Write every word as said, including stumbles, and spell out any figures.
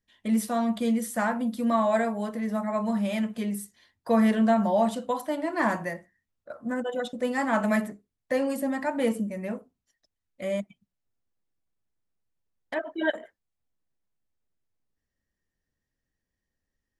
Eles falam que eles sabem que uma hora ou outra eles vão acabar morrendo, porque eles correram da morte. Eu posso estar enganada. Na verdade, eu acho que eu estou enganada, mas tenho isso na minha cabeça, entendeu? É, é porque